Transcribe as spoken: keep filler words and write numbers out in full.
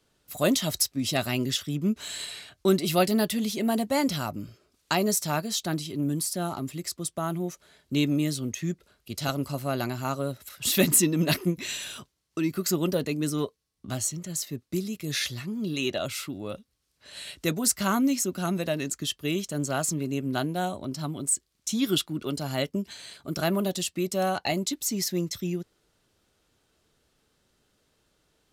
Freundschaftsbücher reingeschrieben. Und ich wollte natürlich immer eine Band haben. Eines Tages stand ich in Münster am Flixbus-Bahnhof. Neben mir so ein Typ, Gitarrenkoffer, lange Haare, Schwänzchen im Nacken. Und ich gucke so runter und denke mir so, was sind das für billige Schlangenlederschuhe? Der Bus kam nicht, so kamen wir dann ins Gespräch. Dann saßen wir nebeneinander und haben uns tierisch gut unterhalten. Und drei Monate später ein Gypsy-Swing-Trio.